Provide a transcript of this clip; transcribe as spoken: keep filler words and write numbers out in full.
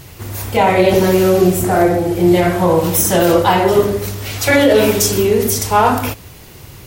Gary and Naomi's garden in their home. So I will turn it over to you to talk.